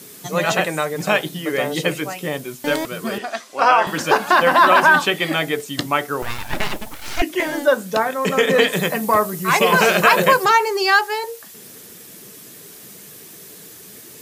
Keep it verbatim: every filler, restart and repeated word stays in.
It's like chicken nuggets. Not you, and yes, it's Candace, definitely. one hundred percent. They're frozen chicken nuggets you microwave. Candace, that's dino nuggets and barbecue sauce. I put, I put mine in the oven.